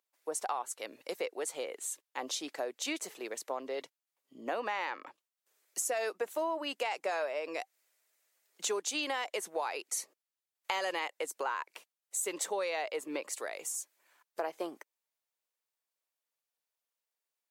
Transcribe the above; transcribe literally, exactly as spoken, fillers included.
was to ask him if it was his, and Chico dutifully responded, "No, ma'am." So before we get going, Georgina is white, Elinette is black, Cyntoia is mixed race. But I think